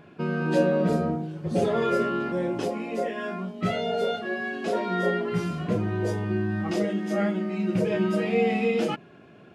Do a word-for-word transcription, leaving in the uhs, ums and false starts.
I'm really trying to be the better man.